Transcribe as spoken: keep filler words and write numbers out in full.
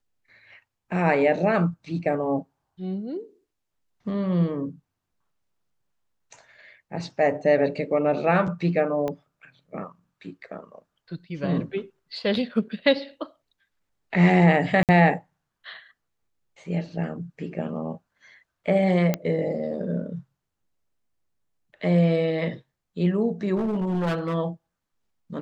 Ah, e arrampicano. Mhm. Mm, aspetta, eh, perché con arrampicano, arrampicano. Tutti i Mm. verbi. Scegli il peggio. Eh, eh, si arrampicano. Eh, eh, eh, i lupi ululano. Non